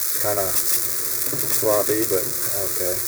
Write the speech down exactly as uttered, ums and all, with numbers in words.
Kind of sloppy, but okay.